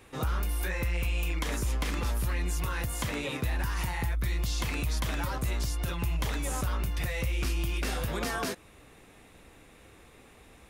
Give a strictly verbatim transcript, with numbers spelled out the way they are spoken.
I'm famous, and my friends might say that I haven't changed, but I'll ditch them once I'm paid. When I